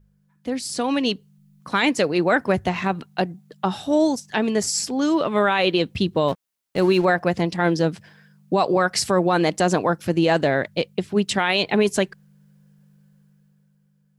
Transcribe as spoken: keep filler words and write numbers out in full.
there's so many clients that we work with that have a, a whole, I mean, the slew of variety of people that we work with in terms of what works for one that doesn't work for the other. If we try it, I mean, it's like,